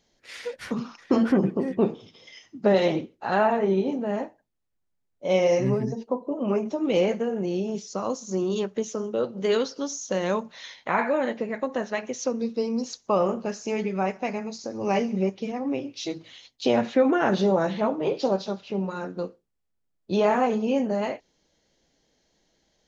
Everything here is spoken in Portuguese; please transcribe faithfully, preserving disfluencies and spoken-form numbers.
Bem, aí, né? É, Luísa Uhum. ficou com muito medo ali, sozinha, pensando, meu Deus do céu. Agora, o que que acontece? Vai que esse homem vem e me espanca, assim, ou ele vai pegar meu celular e ver que realmente tinha filmagem lá. Realmente ela tinha filmado. E aí, né?